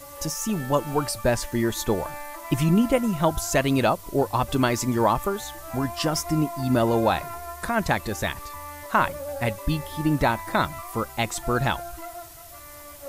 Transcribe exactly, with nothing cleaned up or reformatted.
to see what works best for your store. If you need any help setting it up or optimizing your offers, we're just an email away. Contact us at hi at beak heating dot com for expert help.